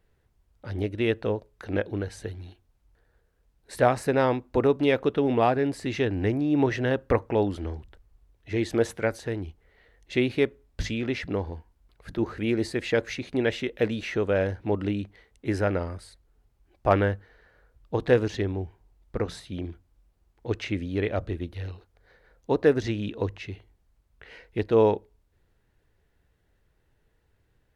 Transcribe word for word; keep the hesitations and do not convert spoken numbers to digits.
A někdy je to k neunesení. Zdá se nám podobně jako tomu mládenci, že není možné proklouznout, že jsme ztraceni, že jich je příliš mnoho. V tu chvíli se však všichni naši Elíšové modlí i za nás. Pane, otevři mu, prosím, oči víry, aby viděl. Otevři jí oči. Je to